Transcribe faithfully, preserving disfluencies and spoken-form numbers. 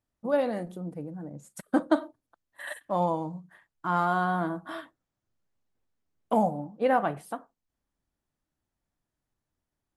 후회는 좀 되긴 하네, 진짜. 어, 아, 어, 일화가 있어?